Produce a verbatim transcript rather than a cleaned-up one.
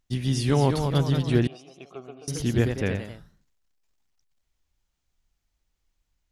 Division entre individualistes et communistes libertaires.